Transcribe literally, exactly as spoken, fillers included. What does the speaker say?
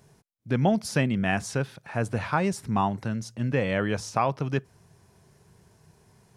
The Mont Cenis Massif has the highest mountains in the area south of the